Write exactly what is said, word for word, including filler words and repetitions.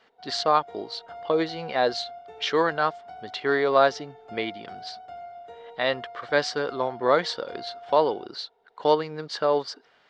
disciples posing as, sure enough, materializing mediums, and Professor Lombroso's followers calling themselves